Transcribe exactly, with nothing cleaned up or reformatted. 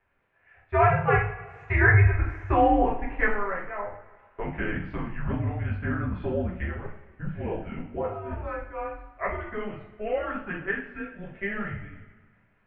John is like staring into the soul of the camera right now. Okay, so you really want me to stare into the soul of the camera? Here's what I'll do. Watch this. Oh my gosh. I'm going to go as far as the headset will carry me.